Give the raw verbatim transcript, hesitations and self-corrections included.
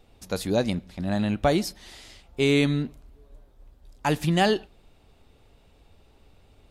esta ciudad y en general en el país. Eh, al final,